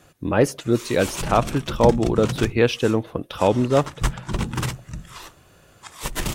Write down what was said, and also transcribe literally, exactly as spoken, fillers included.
Meist wird sie als Tafeltraube oder zur Herstellung von Traubensaft